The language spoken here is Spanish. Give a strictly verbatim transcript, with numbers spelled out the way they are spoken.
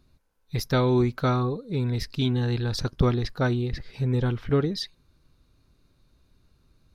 Está ubicado en la esquina de las actuales calles General Flores.